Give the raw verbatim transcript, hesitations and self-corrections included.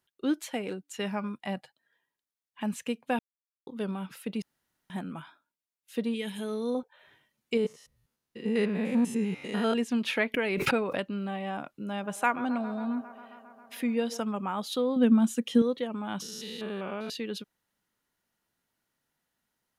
udtale til ham, at han skal ikke være ved mig, fordi han var. Fordi jeg havde et øh, jeg havde ligesom track rate på, at når jeg, når jeg var sammen med nogen fyre, som var meget søde ved mig, så kedede jeg mig så sygt og så